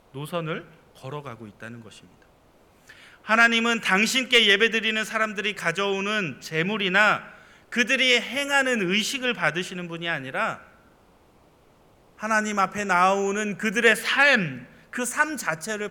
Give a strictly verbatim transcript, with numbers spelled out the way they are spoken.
노선을 걸어가고 있다는 것입니다. 하나님은 당신께 예배드리는 사람들이 가져오는 제물이나 그들이 행하는 의식을 받으시는 분이 아니라 하나님 앞에 나오는 그들의 삶, 그 삶 자체를